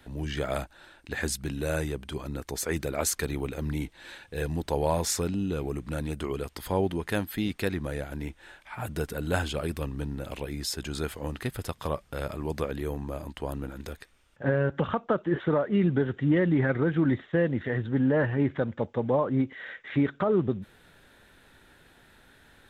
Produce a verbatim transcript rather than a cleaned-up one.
موجعة لحزب الله. يبدو أن التصعيد العسكري والأمني متواصل ولبنان يدعو للتفاوض، وكان في كلمة يعني حادة اللهجة أيضا من الرئيس جوزيف عون. كيف تقرأ الوضع اليوم أنطوان من عندك؟ تخطت إسرائيل باغتيالها الرجل الثاني في حزب الله هيثم طبطبائي في قلب